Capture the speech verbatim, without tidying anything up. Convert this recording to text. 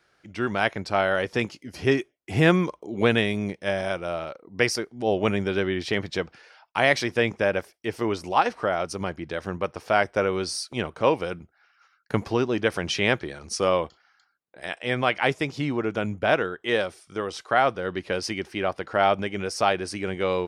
Drew McIntyre, I think he, him winning at uh, basic, well, winning the W W E Championship, I actually think that if, if it was live crowds, it might be different. But the fact that it was, you know, COVID, completely different champion. So, and like, I think he would have done better if there was a crowd there, because he could feed off the crowd and they can decide, is he going to go